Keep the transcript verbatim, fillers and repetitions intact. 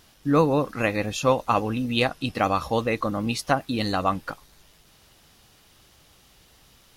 Luego regresó a Bolivia y trabajó de economista y en la banca.